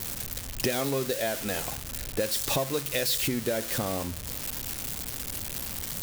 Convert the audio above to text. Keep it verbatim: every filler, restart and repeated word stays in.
Download the app now. That's public S Q dot com